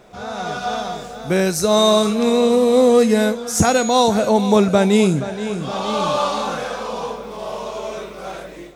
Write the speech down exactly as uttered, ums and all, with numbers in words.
به زانوی سر ماه ام البنین